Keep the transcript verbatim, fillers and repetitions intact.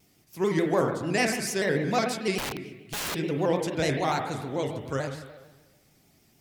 through your words. Necessary, much needed in the world today. Why? Because the world's depressed.